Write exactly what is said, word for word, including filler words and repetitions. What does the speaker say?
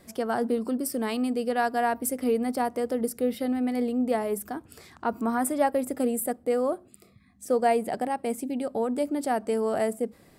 इसकी आवाज़ बिल्कुल भी सुनाई नहीं देगी। और अगर आप इसे ख़रीदना चाहते हो तो डिस्क्रिप्शन में मैंने लिंक दिया है इसका, आप वहाँ से जाकर इसे ख़रीद सकते हो। सो गाइज़, अगर आप ऐसी वीडियो और देखना चाहते हो ऐसे